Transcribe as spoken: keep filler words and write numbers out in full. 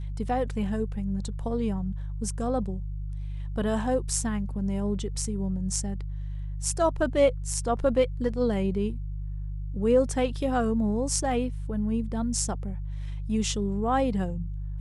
devoutly hoping that Apollyon was gullible. But her hopes sank when the old gypsy woman said, "Stop a bit, stop a bit, little lady. We'll take you home all safe when we've done supper. You shall ride home,